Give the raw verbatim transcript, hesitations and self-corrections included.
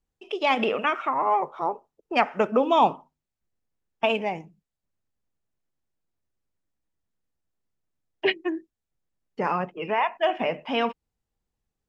cái giai điệu nó khó khó nhập được đúng không? Hay là trời ơi, thì rap nó phải theo